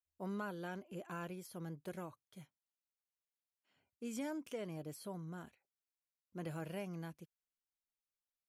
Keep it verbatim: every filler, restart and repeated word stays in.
och Mallan är arg som en drake. Egentligen är det sommar, men det har regnat i